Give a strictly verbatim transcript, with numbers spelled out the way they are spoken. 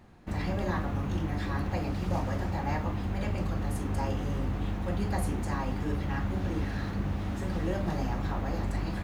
จะให้เวลากับน้องอิงนะคะแต่อย่างที่บอกไว้ตั้งแต่แรกว่าพี่ไม่ได้เป็นคนตัดสินใจเองคนที่ตัดสินใจคือคณะผู้บริหารซึ่งเขาเลือกมาแล้วค่ะว่าอยากจะให้